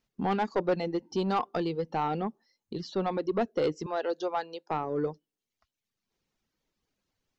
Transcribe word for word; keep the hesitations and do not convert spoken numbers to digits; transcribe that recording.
Monaco benedettino olivetano, il suo nome di battesimo era Giovanni Paolo.